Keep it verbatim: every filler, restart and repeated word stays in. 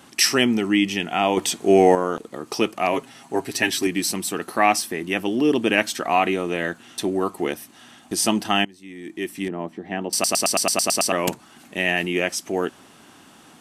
trim the region out or, or clip out or potentially do some sort of crossfade. You have a little bit extra audio there to work with. Because sometimes you, if you know, if your handle and you export